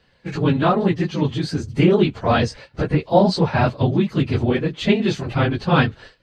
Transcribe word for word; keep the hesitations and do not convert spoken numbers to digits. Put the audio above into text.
to win not only Digital Juice's daily prize, but they also have a weekly giveaway that changes from time to time.